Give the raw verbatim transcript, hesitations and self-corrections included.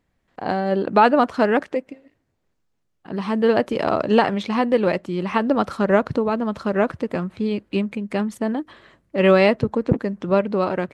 آه بعد ما اتخرجت ك- لحد دلوقتي اه لا مش لحد دلوقتي، لحد ما اتخرجت. وبعد ما اتخرجت كان في يمكن كام سنة روايات وكتب كنت برضو اقرا